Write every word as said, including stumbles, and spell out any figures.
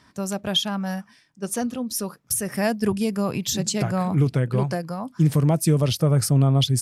to zapraszamy do Centrum Psyche drugiego i trzeciego tak, lutego. lutego. Informacje o warsztatach są na naszej